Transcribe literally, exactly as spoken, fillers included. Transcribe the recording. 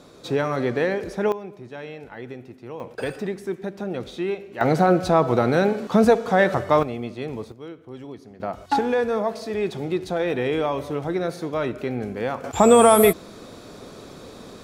제안하게 될 새로운 디자인 아이덴티티로 매트릭스 패턴 역시 양산차보다는 컨셉카에 가까운 이미지인 모습을 보여주고 있습니다. 실내는 확실히 전기차의 레이아웃을 확인할 수가 있겠는데요. 파노라믹